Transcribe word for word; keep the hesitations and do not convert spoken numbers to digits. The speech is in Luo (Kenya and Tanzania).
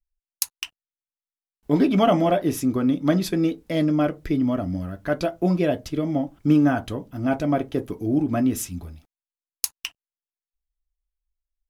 Onge gimoro amora e singoni manyiso ni en mar piny moro amora kata onge ratiro mo mi ng'ato ang'ata mar ketho ouru manie singoni.